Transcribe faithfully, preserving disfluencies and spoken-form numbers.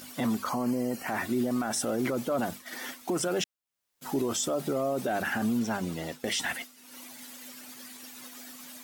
امکان تحلیل مسائل را دارند. گزارش پوراستاد را در همین زمینه بشنوید.